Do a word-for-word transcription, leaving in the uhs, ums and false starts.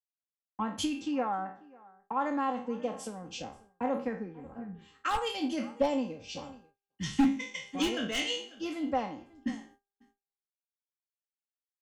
on T T R automatically gets their own show. I don't care who you are. I'll even give Benny a show. Right? Even Benny? Even Benny.